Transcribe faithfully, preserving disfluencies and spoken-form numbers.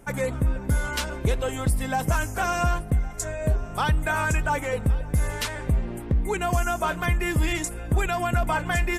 again. Get on you still a Santa. Man down it again. We don't want no bad mind disease. We don't want no bad mind disease.